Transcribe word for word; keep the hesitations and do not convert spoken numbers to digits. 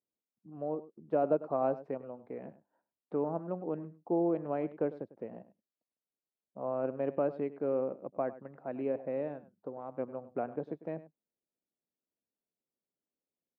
मो ज़्यादा खास थे हम लोग के हैं, तो हम लोग उनको इनवाइट कर सकते हैं। और मेरे पास एक अपार्टमेंट खाली है, तो वहाँ पे हम लोग प्लान कर सकते हैं।